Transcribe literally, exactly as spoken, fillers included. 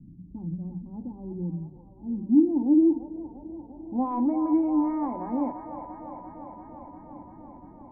สั่งงานเช้าจะเอาเย็นไอ้เหี้ยแล้วเนี่ยงานไม่ไม่ได้ง่ายนะเนี่ย